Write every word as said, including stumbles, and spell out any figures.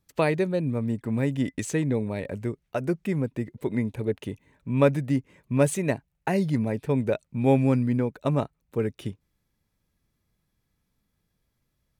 Spider-Man ꯃꯃꯤ ꯀꯨꯝꯍꯩꯒꯤ ꯏꯁꯩ-ꯅꯣꯡꯃꯥꯏ ꯑꯗꯨ ꯑꯗꯨꯛꯀꯤ ꯃꯇꯤꯛ ꯄꯨꯛꯅꯤꯡ ꯊꯧꯒꯠꯈꯤ ꯃꯗꯨꯗꯤ ꯃꯁꯤꯅ ꯑꯩꯒꯤ ꯃꯥꯏꯊꯣꯡꯗ ꯃꯣꯃꯣꯟ-ꯃꯤꯅꯣꯛ ꯑꯃ ꯄꯨꯔꯛꯈꯤ ꯫